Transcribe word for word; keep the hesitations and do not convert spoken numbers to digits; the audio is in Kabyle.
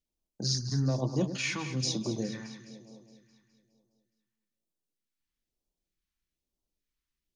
Zedmeɣ-d iqeccuḍen seg udrar.